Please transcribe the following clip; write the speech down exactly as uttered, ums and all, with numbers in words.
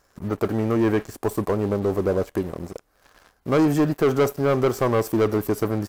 determinuje, w jaki sposób oni będą wydawać pieniądze. No i wzięli też Justina Andersona z Philadelphia